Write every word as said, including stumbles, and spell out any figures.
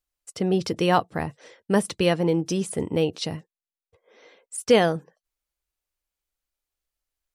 to meet at the opera must be of an indecent nature. Still,